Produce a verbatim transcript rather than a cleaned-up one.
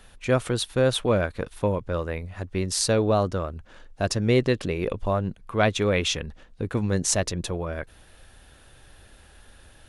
Joffre's first work at fort building had been so well done that immediately upon graduation the government set him to work.